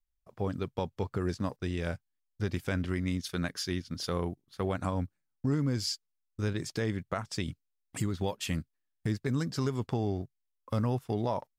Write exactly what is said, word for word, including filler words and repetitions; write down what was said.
point that Bob Booker is not the uh, the defender he needs for next season. So so went home. Rumours that it's David Batty he was watching, who's been linked to Liverpool an awful lot